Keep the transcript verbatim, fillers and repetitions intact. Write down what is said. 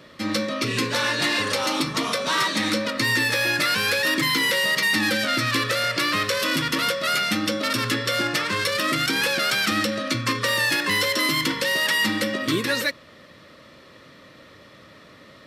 Y desde